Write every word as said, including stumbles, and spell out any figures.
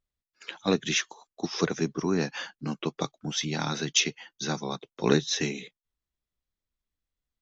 Ale když kufr vibruje, no to pak musí házeči zavolat policii.